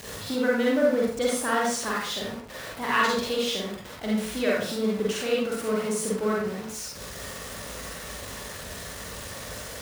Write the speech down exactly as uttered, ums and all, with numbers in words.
He remembered with dissatisfaction the agitation and fear he had betrayed before his subordinates.